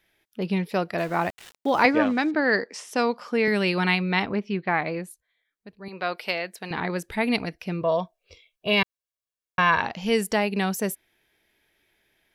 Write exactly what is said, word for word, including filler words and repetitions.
They can feel good about it. Well, I yeah. remember so clearly when I met with you guys with Rainbow Kids when I was pregnant with Kimball, and uh, his diagnosis